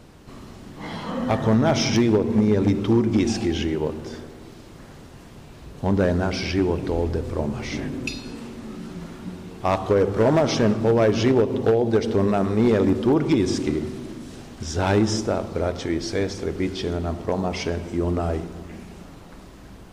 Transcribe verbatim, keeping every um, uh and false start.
Ako naš život nije liturgijski život, onda je naš život ovdje promašen. Ako je promašen ovaj život ovdje što nam nije liturgijski, zaista, braćo i sestre, bit će nam promašen i onaj